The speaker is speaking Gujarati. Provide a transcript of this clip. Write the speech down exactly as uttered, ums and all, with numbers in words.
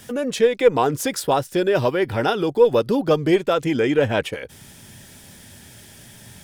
આનંદ છે કે માનસિક સ્વાસ્થ્યને હવે ઘણા લોકો વધુ ગંભીરતાથી લઈ રહ્યા છે.